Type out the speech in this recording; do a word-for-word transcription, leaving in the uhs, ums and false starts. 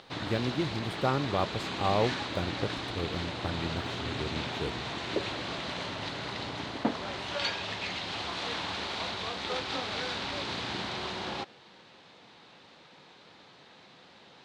یَنہٕ یہِ ہِنٛدُستان واپس آو تنہٕ پیٚٹھٕ تھٲو أمۍ پنٕنہِ نقش نِگٲری جٲری۔